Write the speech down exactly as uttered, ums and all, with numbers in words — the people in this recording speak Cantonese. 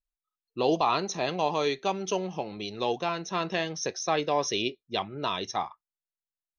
老闆請我去金鐘紅棉路間餐廳食西多士飲奶茶